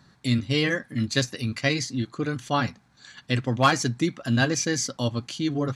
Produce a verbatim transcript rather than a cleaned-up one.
In here, just in case you couldn't find, it provides a deep analysis of a keyword